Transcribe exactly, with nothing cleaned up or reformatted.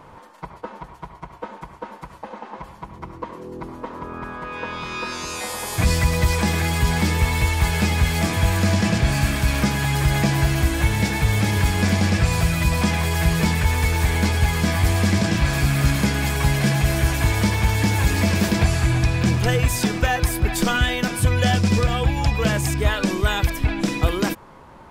Place your bets, but try not to let progress get